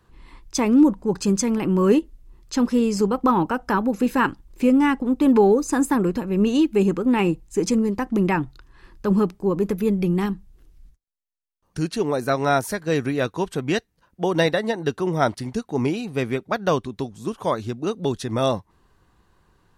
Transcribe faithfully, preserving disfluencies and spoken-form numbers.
tránh một cuộc chiến tranh lạnh mới. Trong khi dù bác bỏ các cáo buộc vi phạm, phía Nga cũng tuyên bố sẵn sàng đối thoại với Mỹ về hiệp ước này dựa trên nguyên tắc bình đẳng. Tổng hợp của biên tập viên Đình Nam. Thứ trưởng Ngoại giao Nga Sergei Ryabkov cho biết, bộ này đã nhận được công hàm chính thức của Mỹ về việc bắt đầu thủ tục rút khỏi hiệp ước bầu trời mờ.